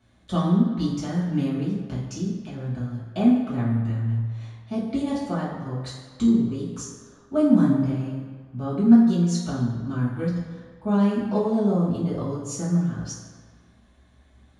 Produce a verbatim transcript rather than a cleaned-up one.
Tom, Peter, Mary, Patty, Arabella and Clarabella had been at Five Oaks two weeks when one day Bobby McGinnis found Margaret crying all alone in the old summer house.